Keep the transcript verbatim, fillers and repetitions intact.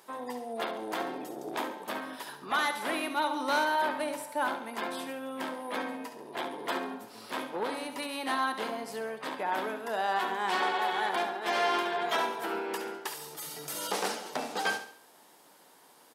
My dream of love is coming true. Within a desert caravan.